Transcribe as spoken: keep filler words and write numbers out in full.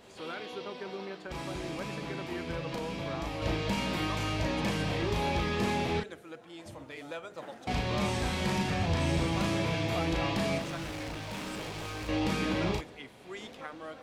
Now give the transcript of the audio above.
So that is the Nokia Lumia ten twenty. When is it going to be available for in the Philippines from the eleventh of October. With a free camera.